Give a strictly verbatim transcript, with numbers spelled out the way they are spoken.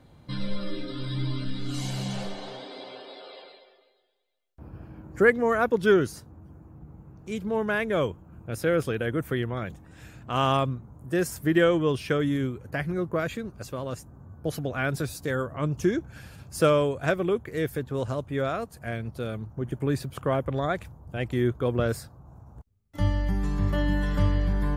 Drink more apple juice. Eat more mango. No, seriously, they're good for your mind. Um, this video will show you a technical question as well as possible answers thereunto. So have a look if it will help you out, and um, would you please subscribe and like? Thank you. God bless.